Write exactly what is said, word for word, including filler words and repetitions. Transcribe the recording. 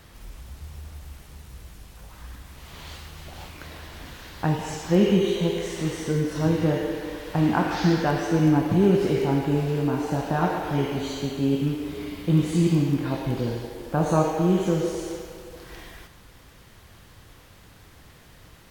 Als Predigtext ist uns heute ein Abschnitt aus dem Matthäusevangelium aus der Bergpredigt gegeben, im siebenten Kapitel. Da sagt Jesus: